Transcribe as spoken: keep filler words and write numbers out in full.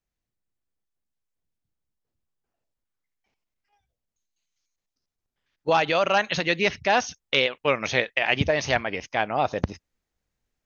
Buah, yo, ran- o sea, yo diez K, eh, bueno, no sé, allí también se llama diez K, ¿no? Hacer diez.